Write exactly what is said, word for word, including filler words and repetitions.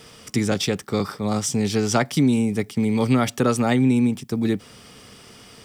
v tých začiatkoch vlastne, že za akými takými možno až teraz naivnými ti to bude